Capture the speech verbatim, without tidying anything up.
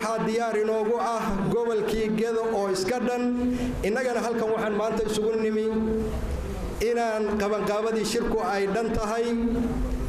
diyaar inoogu ah gobolkii Gedo oo iska dhan inagana halkan waxaan maanta isugu nimi inaan qabanqaabadii shirku ay dhan tahay